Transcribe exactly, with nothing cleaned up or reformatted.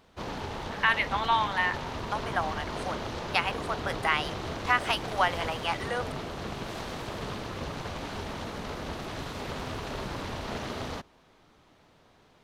อ่ะเดี๋ยวต้องลองแล้วต้องไปลองนะทุกคนอยากให้ทุกคนเปิดใจถ้าใครกลัวหรืออะไรเงี้ยเริ่ม